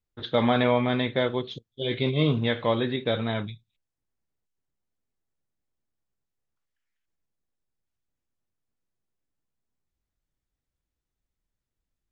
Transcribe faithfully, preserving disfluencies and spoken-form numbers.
कुछ कमाने वमाने का कुछ सोचा है कि नहीं, या कॉलेज ही करना है अभी?